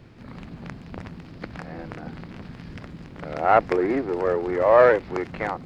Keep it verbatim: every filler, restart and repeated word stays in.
And uh, uh, I believe that where we are, if we account